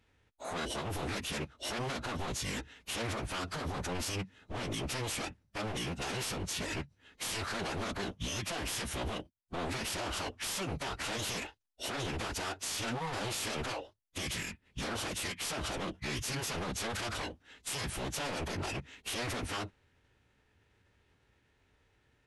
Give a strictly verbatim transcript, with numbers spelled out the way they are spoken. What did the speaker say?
火黄发热天，欢乐购物节，天润发购物中心为您甄选，帮您来省钱，吃喝玩乐购一站式服务。五月十二号盛大开业，欢迎大家前来选购。地址：沿海区上海路与金巷路交叉口，巨福家园对门，天润发。